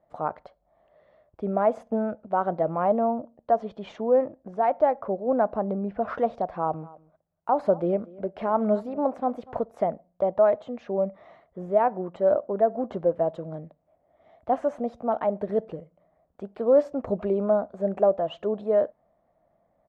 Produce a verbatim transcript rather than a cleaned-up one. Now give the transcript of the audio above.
fragt. Die meisten waren der Meinung, dass sich die Schulen seit der Corona-Pandemie verschlechtert haben. Außerdem bekamen nur siebenundzwanzig Prozent der deutschen Schulen sehr gute oder gute Bewertungen. Das ist nicht mal ein Drittel. Die größten Probleme sind laut der Studie